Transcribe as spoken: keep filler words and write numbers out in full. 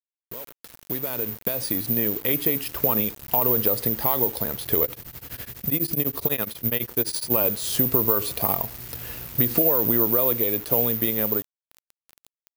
Well, we've added Bessey's new H H twenty auto-adjusting toggle clamps to it. These new clamps make this sled super versatile. Before, we were relegated to only being able to